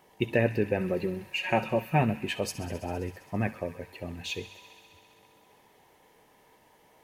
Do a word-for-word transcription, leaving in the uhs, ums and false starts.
Itt erdőben vagyunk, s hát ha a fának is hasznára válik, ha meghallgatja a mesét.